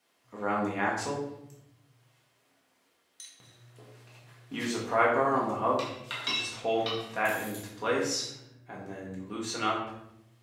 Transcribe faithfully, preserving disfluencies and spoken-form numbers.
around the axle. Use a pry bar on the hub to just hold that into place and then loosen up